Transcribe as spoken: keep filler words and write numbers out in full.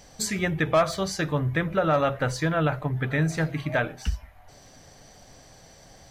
un siguiente paso se contempla la adaptación a las competencias digitales.